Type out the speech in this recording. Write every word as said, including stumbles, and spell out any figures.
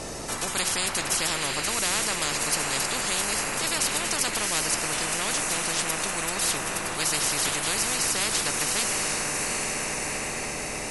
O prefeito de Serra Nova Dourada, Marcos Roberto Renes, teve as contas aprovadas pelo Tribunal de Contas de Mato Grosso. O exercício de dois mil e sete da prefeitura